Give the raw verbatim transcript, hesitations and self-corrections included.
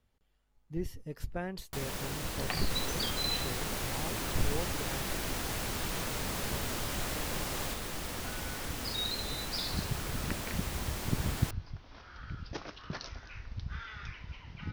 This expands their own